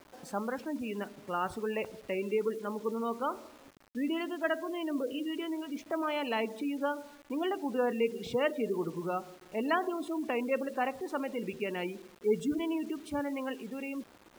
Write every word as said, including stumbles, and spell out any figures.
സംപ്രേഷണം ചെയ്യുന്ന ക്ലാസ്സുകളുടെ time table നമുക്കൊന്ന് നോക്കാം. വീഡിയോയിലേക്ക് കടക്കുന്നതിന് മുമ്പ് ഈ വീഡിയോ നിങ്ങൾക്ക് ഇഷ്ടമായാൽ ലൈക്ക് ചെയ്യുക, നിങ്ങളുടെ കൂട്ടുകാരിലേക്ക് ഷെയർ ചെയ്ത് കൊടുക്കുക. എല്ലാ ദിവസവും ടൈം ടേബിൾ കറക്റ്റ് സമയത്ത് ലഭിക്കാനായി എഡ്യൂവിൻ യൂട്യൂബ് ചാനൽ നിങ്ങൾ ഇതുവരെയും